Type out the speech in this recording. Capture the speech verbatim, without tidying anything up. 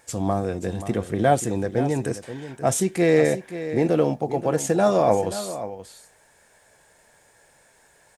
son más de- del estilo freelancer, independientes. Así que viéndolo un poco por ese lado, a vos.